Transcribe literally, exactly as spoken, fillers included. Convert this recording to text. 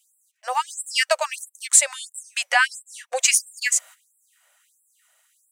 Nos vamos inmediato con nuestra próxima invitada. Muchísimas gracias.